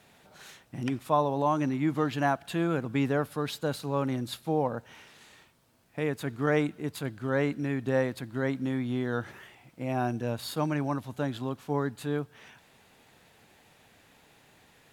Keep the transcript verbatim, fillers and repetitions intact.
And you can follow along in the YouVersion app too. It'll be there, First Thessalonians four. Hey, it's a great, it's a great new day. It's a great new year. And uh, so many wonderful things to look forward to.